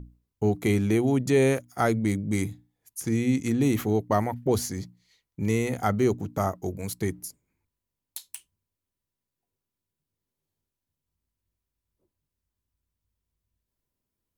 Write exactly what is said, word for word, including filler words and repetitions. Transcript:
Òkè Ìléwó jẹ́ agbègbè tí ilé ìfowópamọ́ pọ̀ sí ní Abẹ́òkúta, Ogun State.